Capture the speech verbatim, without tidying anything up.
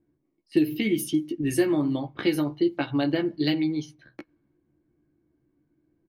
se félicite des amendements présentés par Madame la ministre.